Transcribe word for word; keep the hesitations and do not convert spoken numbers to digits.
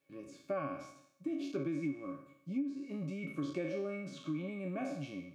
It's fast. Ditch the busy work. Use Indeed for scheduling, screening, and messaging.